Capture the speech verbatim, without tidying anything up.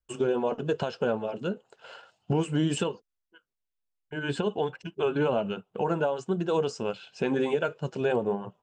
buz golem vardı ve taş golem vardı. Buz büyüsü büyüsü alıp onu küçültüp öldürüyorlardı. Oranın devamında bir de orası var. Senin dediğin yeri hatırlayamadım ama.